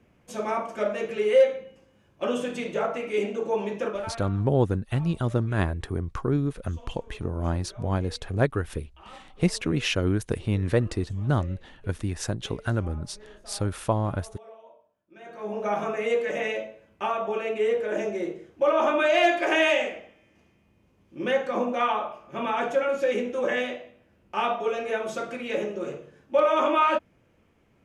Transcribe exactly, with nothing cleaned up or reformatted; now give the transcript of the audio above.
समाप्त करने के लिए अनुसूचित जाति के हिंदू को मित्र बना has done more than any other man to improve and popularize wireless telegraphy. History shows that he invented none of the essential elements so far as the मैं कहूंगा हम एक हैं, आप बोलेंगे एक रहेंगे, बोलो हम एक हैं। मैं कहूंगा हम आचरण से हिंदू हैं, आप बोलेंगे हम सक्रिय हिंदू हैं, बोलो हम